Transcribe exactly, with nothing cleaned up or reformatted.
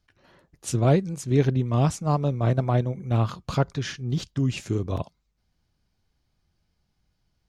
Zweitens wäre die Maßnahme meiner Meinung nach praktisch nicht durchführbar.